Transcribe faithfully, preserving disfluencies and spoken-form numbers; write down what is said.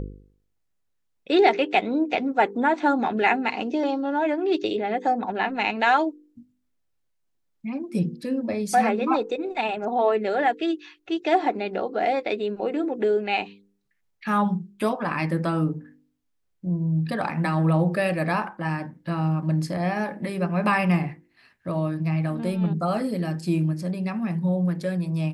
Ý là cái cảnh cảnh vật nó thơ mộng lãng mạn, chứ em nói đứng với chị là nó thơ mộng lãng mạn đâu. Đáng thiệt chứ bay Quay sao lại vấn đề chính nè, một hồi nữa là cái cái kế hoạch này đổ bể tại vì mỗi đứa một đường nè. không, chốt lại từ từ. Ừm, cái đoạn đầu là ok rồi đó, là ờ, mình sẽ đi bằng máy bay nè, rồi ngày đầu tiên mình Ừ. tới thì là chiều mình sẽ đi ngắm hoàng hôn và chơi nhẹ nhàng